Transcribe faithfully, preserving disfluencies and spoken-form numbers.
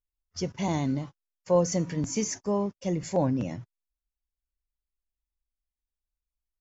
Japan for San Francisco, California.